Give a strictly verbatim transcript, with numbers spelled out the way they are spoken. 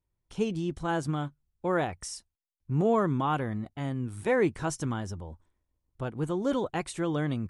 K D Plasma, or X. More modern and very customizable, but with a little extra learning